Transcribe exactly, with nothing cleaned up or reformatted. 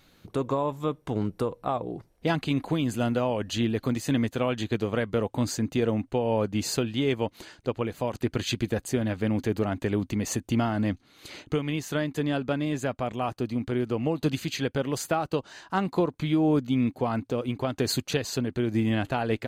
punto gov punto a u. E anche in Queensland oggi le condizioni meteorologiche dovrebbero consentire un po' di sollievo dopo le forti precipitazioni avvenute durante le ultime settimane. Il primo ministro Anthony Albanese ha parlato di un periodo molto difficile per lo Stato, ancor più di in, quanto, in quanto è successo nel periodo di Natale